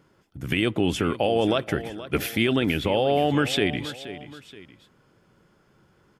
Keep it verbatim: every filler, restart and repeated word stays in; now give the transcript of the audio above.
The vehicles are all electric. The feeling is all Mercedes.